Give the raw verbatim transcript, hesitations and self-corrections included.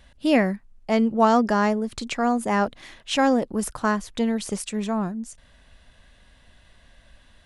Here, and while Guy lifted Charles out, Charlotte was clasped in her sister's arms.